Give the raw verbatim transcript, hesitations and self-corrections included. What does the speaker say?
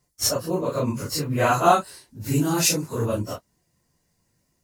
सपूर्वकं पृथिव्याः विनाशं कुर्वन्तः।